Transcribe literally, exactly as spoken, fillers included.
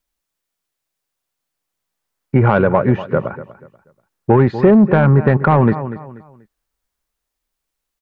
Ihaileva ystävä. Voi sentään miten kaunis.